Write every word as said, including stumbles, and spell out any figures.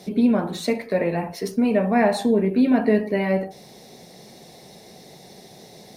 piimandussektorile, sest meil on vaja suuri piimatöötlejaid.